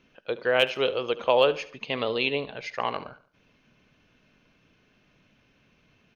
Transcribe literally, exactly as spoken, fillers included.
a graduate of the college, became a leading astronomer.